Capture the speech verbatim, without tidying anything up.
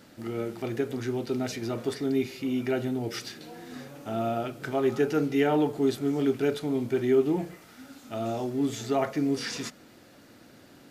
kvalitetnog života naših zaposlenih i građana uopšte. Kvalitetan dijalog koji smo imali u prethodnom periodu uz aktivnu učešće